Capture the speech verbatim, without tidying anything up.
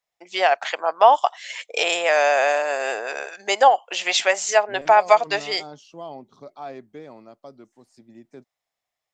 une vie après ma mort et heu, mais non, je vais choisir ne Mais pas là, avoir de on a vie. un choix entre A et B, on n'a pas de possibilité